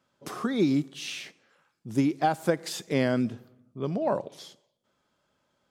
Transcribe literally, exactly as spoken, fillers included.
preach the ethics and the morals.